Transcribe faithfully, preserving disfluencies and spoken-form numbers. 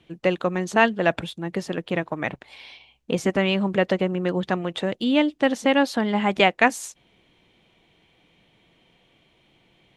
del comensal, de la persona que se lo quiera comer. Ese también es un plato que a mí me gusta mucho. Y el tercero son las hallacas.